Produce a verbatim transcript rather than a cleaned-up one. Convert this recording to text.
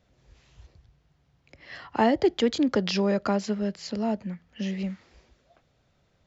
а это тетенька джой оказывается ладно живи